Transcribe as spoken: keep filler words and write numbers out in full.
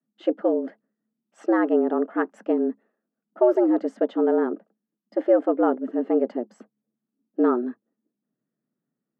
She pulled, snagging it on cracked skin, causing her to switch on the lamp, to feel for blood with her fingertips. None.